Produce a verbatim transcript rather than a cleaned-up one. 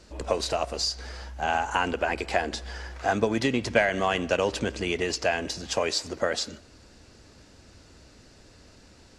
the post office uh, and a bank account. Um, but we do need to bear in mind that ultimately it is down to the choice of the person.